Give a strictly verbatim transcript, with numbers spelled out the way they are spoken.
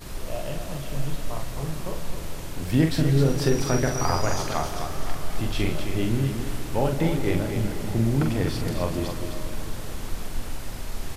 Virksomheder tiltrækker arbejdskraft. De tjener penge, hvor en del ender i kommunekassen og vist.